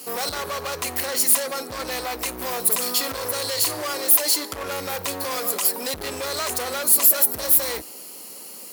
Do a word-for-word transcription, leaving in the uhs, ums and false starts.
valava va tikhaxi se va ntonela tiphondzo xilondza lexiwani se xi tlula na tikhondzo ni tinwela byala susa strese